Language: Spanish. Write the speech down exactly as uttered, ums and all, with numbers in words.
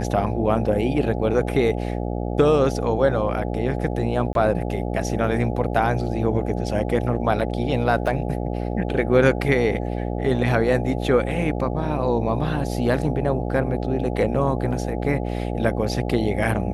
estaban jugando ahí y recuerdo que todos, o bueno, aquellos que tenían padres que casi no les importaban sus hijos, porque tú sabes que es normal aquí en Latam, recuerdo que eh, les habían dicho, hey papá o mamá, si alguien viene a buscarme, tú dile que no, que no sé qué. Y la cosa es que llegaron.